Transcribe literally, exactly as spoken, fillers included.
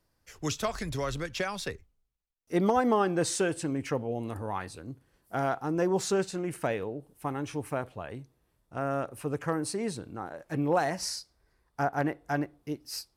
was talking to us about Chelsea. In my mind, there's certainly trouble on the horizon, uh, and they will certainly fail financial fair play uh, for the current season, uh, unless, uh, and, it, and it's